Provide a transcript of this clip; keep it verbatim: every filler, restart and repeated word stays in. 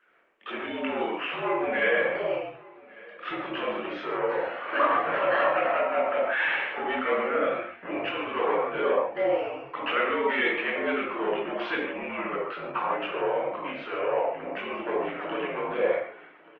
그리고 서울에 네. 풀포천도 있어요. 거기 가면은 용천도 들어가는데요. 네. 그 절벽에 개미들 그 녹색 눈물 같은 가을처럼 그게 있어요. 용천수가 거기 굳어진 건데